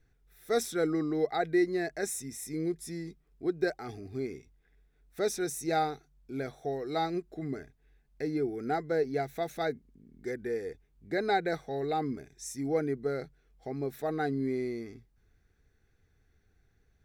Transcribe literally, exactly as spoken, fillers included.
Fesre lolo aɖe nye esi si ŋuti wode ahuhɔe. Fesre sia le xɔ la ŋkume eye wòna be yafafa geɖe gena ɖe xɔ la me si wɔnɛ be xɔ me fana nyuie.